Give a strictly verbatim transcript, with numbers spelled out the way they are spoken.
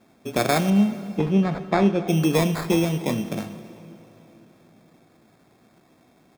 Mediterrani és un espai de convivència i encontre.